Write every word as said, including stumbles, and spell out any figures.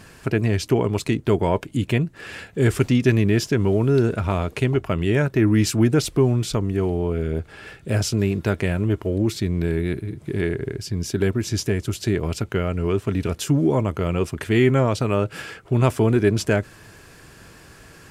for den her historie måske dukker op igen, øh, fordi den i næste måned har kæmpe premiere. Det er Reese Witherspoon, som jo øh, er sådan en, der gerne vil bruge sin, øh, øh, sin celebrity-status til også at gøre noget for litteraturen og gøre noget for kvinder og sådan noget. Hun har fundet den stærk